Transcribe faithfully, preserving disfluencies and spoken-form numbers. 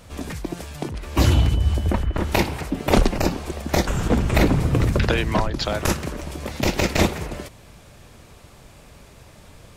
They might have.